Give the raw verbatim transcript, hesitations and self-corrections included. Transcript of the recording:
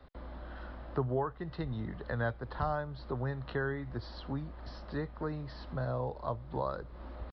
The war continued, and at the times the wind carried the sweet, sickly smell of blood.